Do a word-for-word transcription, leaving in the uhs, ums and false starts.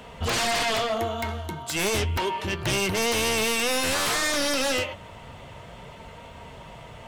जे भुख दे